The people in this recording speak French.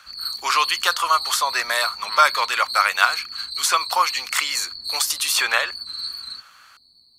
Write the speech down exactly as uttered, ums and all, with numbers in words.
Aujourd'hui, quatre-vingts pour cent des maires n'ont pas accordé leur parrainage. Nous sommes proches d'une crise constitutionnelle.